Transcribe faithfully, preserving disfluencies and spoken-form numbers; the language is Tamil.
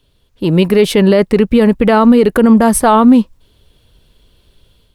இமிகிரேஷன்ல திருப்பி அனுப்பிடாம இருக்கணும்டா சாமி.